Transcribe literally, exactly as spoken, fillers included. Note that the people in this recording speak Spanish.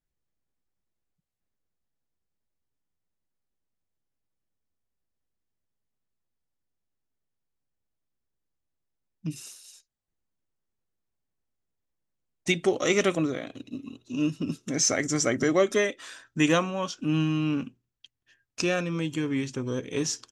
Tipo, hay que reconocer. Exacto, exacto. Igual que, digamos, mm, ¿qué anime yo he visto? Que es